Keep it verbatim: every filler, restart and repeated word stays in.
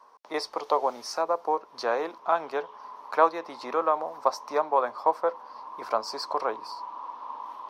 Es protagonizada por Yael Anger, Claudia Di Girolamo, Bastián Bodenhöfer y Francisco Reyes.